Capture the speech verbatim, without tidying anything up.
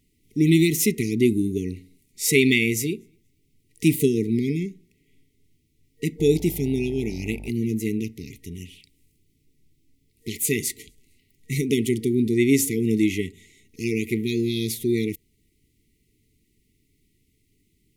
L'università di Google. Sei mesi, ti formano e poi ti fanno lavorare in un'azienda partner. Pazzesco. Da un certo punto di vista uno dice, allora che vado a studiare